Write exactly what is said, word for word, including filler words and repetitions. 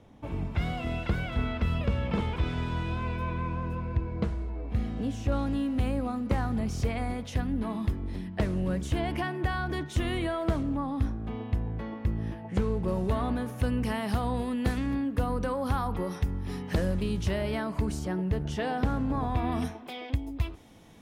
你说你没忘掉那些承诺，而我却看到的只有冷漠。如果我们分开后能够都好过，何必这样互相的折磨？